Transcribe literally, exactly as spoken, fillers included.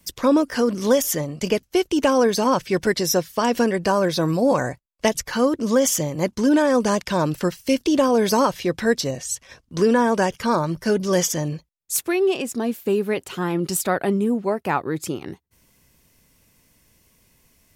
promo code LISTEN to get fifty dollars off your purchase of five hundred dollars or more. That's code LISTEN at Blue Nile dot com for fifty dollars off your purchase. Blue Nile dot com, code LISTEN. Spring is my favorite time to start a new workout routine.